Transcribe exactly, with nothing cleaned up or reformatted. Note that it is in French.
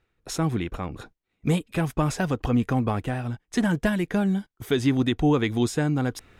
sans vous les prendre. Mais quand vous pensez à votre premier compte bancaire, tu sais, dans le temps à l'école, là, vous faisiez vos dépôts avec vos scènes dans la petite...